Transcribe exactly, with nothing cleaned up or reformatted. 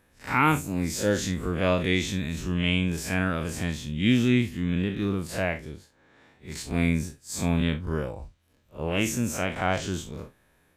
constantly searching for validation and to remain the center of attention, usually through manipulative tactics, explains Sonia Brill, a licensed psychiatrist with